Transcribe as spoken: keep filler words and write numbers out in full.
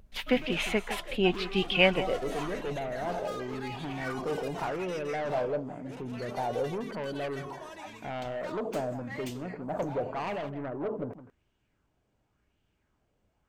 fifty-six PhD candidate. Cũng rất là đời đó, tại vì hàng ngày tôi cũng phải leo đầu lên mạng tìm đề tài để viết thôi, nên à, lúc mà mình tìm thì nó không giờ có đâu, nhưng mà lúc mình